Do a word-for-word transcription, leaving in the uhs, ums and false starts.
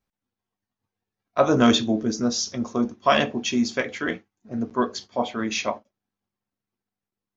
Other notable business include the Pineapple Cheese Factory and the Brooks Pottery Shop.